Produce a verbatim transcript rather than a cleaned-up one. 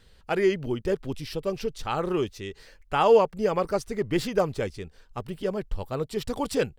আরে, এই বইটায় পঁচিশ শতাংশ ছাড় রয়েছে, তাও আপনি আমার কাছ থেকে বেশি দাম চাইছেন! আপনি কি আমায় ঠকানোর চেষ্টা করছেন?